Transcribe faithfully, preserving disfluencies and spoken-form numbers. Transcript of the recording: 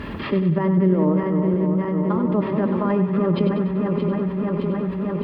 In Bangalore, out of the five projects